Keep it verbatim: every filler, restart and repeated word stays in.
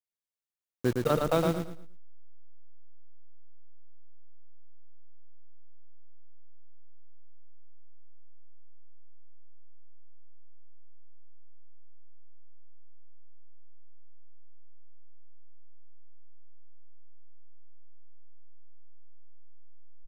Willst du anfangen?